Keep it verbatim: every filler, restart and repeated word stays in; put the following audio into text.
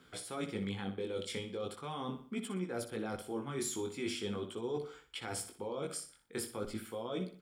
سایت میهن بلاکچین دات کام میتونید از پلتفرم‌های صوتی شنوتو، کست باکس، اسپاتیفای